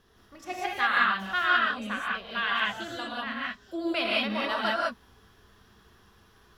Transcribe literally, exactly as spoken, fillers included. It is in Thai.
ไม่ใช่แค่จานข้าวมีสามราคาขึ้นแล้วมันกูเหม็นไปหมดแล้วแบบ